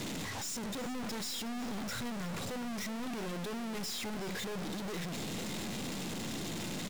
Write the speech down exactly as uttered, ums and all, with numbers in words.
Cette augmentation entraîne un prolongement de la domination des clubs ibériens.